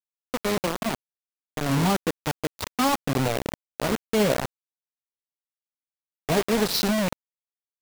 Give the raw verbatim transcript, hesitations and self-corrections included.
in the market at the top of the market, right there. Right where the cement